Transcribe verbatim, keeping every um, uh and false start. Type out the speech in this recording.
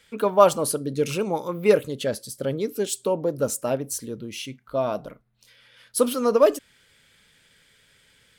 Только важно содержимому в верхней части страницы, чтобы доставить следующий кадр. Собственно, давайте